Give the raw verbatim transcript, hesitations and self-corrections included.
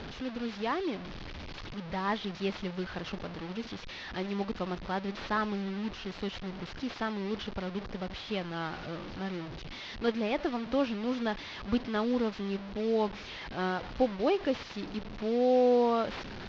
с вашими друзьями, даже если вы хорошо подружитесь, они могут вам откладывать самые лучшие сочные куски, самые лучшие продукты вообще на, на рынке. Но для этого вам тоже нужно быть на уровне по, по бойкости и по